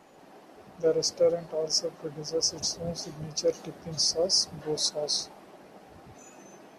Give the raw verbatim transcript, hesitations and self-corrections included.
The restaurant also produces its own signature dipping sauce, Bo Sauce.